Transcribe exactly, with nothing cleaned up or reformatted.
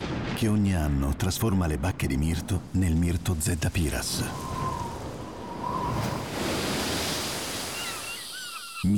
che ogni anno trasforma le bacche di mirto nel mirto Z Piras.